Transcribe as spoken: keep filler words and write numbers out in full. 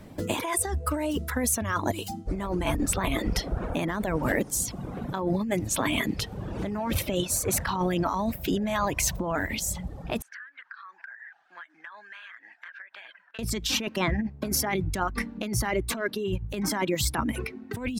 It has a great personality. No man's land. In other words, a woman's land. The North Face is calling all female explorers. It's time to conquer what no man ever did. It's a chicken inside a duck, inside a turkey, inside your stomach. For these